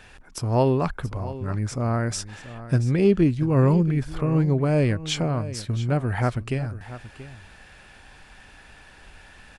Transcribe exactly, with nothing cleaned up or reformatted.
It's all luck about Nanny's eyes, and maybe you are only throwing away a chance you'll never have again.